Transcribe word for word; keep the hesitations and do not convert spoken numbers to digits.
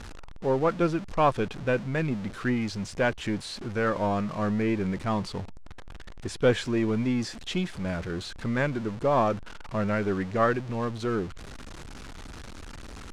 Or what does it profit that many decrees and statutes thereon are made in the council, especially when these chief matters commanded of God are neither regarded nor observed?